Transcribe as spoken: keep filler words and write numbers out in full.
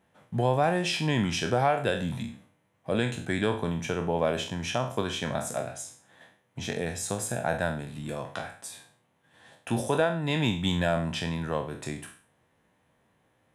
باورش نمیشه به هر دلیلی. حالا اینکه پیدا کنیم چرا باورش نمیشم خودش یه مسئله است. میشه احساس عدم لیاقت. تو خودم نمیبینم چنین رابطه‌ای تو